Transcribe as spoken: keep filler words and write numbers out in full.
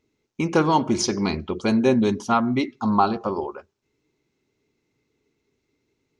Interrompi il segmento prendendo entrambi a male parole.